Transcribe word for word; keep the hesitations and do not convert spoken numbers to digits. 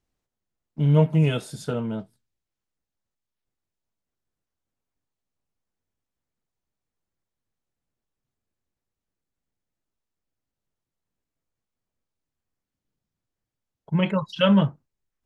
Não conheço, sinceramente. Como é que ele se chama?